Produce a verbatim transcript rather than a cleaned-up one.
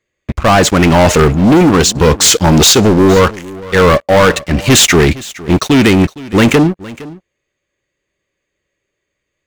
prize-winning author of numerous books on the Civil War era art and history, including Lincoln,